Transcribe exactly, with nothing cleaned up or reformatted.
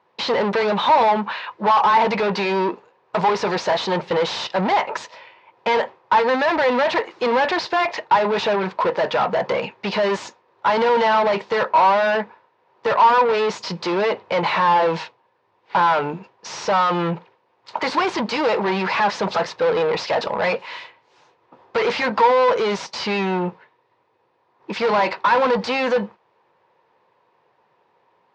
and bring them home while I had to go do a voiceover session and finish a mix. And I remember in retro in retrospect, I wish I would have quit that job that day, because I know now, like, there are there are ways to do it and have um, some. There's ways to do it where you have some flexibility in your schedule, right? But if your goal is to, if you're like, I want to do the